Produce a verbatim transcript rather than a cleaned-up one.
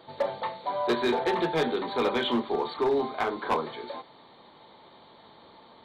This is independent television for schools and colleges.